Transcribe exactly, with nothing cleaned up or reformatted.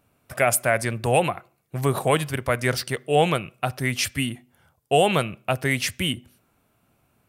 Подкаст «Один дома» выходит при поддержке Omen от эйч пи. Omen от эйч пи